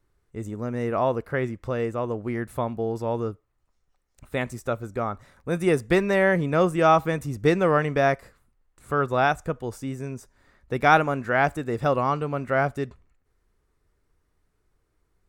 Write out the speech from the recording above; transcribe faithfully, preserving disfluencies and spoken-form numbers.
is he eliminated all the crazy plays, all the weird fumbles, all the fancy stuff is gone. Lindsey has been there. He knows the offense. He's been the running back for the last couple of seasons. They got him undrafted. They've held on to him undrafted.